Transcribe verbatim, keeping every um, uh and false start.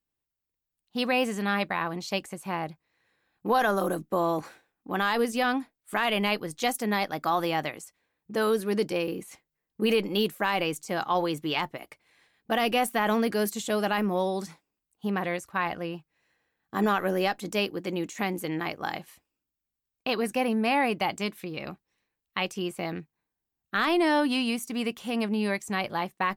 He raises an eyebrow and shakes his head. What a load of bull. When I was young, Friday night was just a night like all the others. Those were the days. We didn't need Fridays to always be epic. But I guess that only goes to show that I'm old, he mutters quietly. I'm not really up to date with the new trends in nightlife. It was getting married that did for you. I tease him. I know you used to be the king of New York's nightlife back